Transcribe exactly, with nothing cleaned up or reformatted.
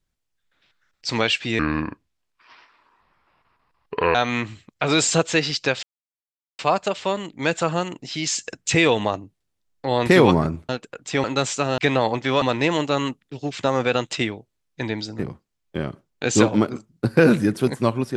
Zum Beispiel, Äh, äh, ähm, also es ist tatsächlich der Vater von Metehan hieß Theoman. Und wir wollten Theoman. halt Theo, und das dann, genau, und wir wollten mal nehmen und dann Rufname wäre dann Theo in dem Sinne. Theo. Ja. Ist ja So, auch. ma- jetzt wird's noch lustiger.